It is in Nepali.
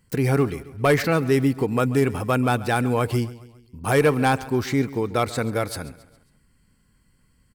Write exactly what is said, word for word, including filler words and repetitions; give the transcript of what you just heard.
यात्रीहरूले वैष्णव देवीको मन्दिर भवनमा जानुअघि भैरवनाथको शिरको दर्शन गर्छन्।